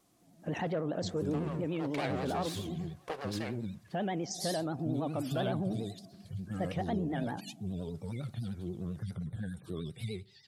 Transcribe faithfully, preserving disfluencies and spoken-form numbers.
الحجر الأسود يمين الله في الأرض، فمن استلمه وقبله فكأنما